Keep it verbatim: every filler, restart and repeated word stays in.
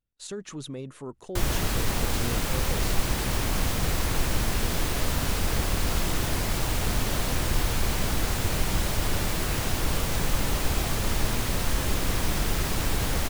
Search was made for a cold chip purpose.